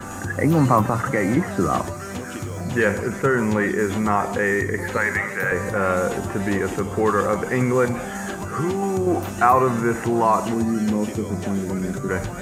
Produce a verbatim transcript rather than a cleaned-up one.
England fans have to get used to that. Yes, it certainly is not a exciting day uh, to be a supporter of England. Who out of this lot were you most disappointed in yesterday?